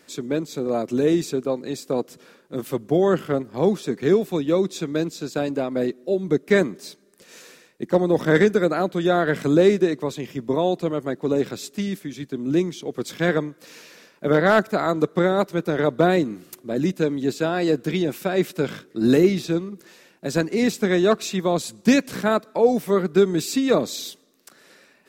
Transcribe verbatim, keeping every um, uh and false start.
ze mensen laat lezen, dan is dat een verborgen hoofdstuk. Heel veel Joodse mensen zijn daarmee onbekend. Ik kan me nog herinneren, een aantal jaren geleden, ik was in Gibraltar met mijn collega Steve, u ziet hem links op het scherm. En we raakten aan de praat met een rabbijn. Wij lieten hem Jesaja drieënvijftig lezen. En zijn eerste reactie was, dit gaat over de Messias.